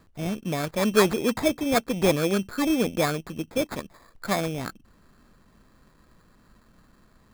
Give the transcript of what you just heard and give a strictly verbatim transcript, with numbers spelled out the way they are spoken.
Aunt Martha and Bridget were taking up the dinner when Putty went down into the kitchen, calling out,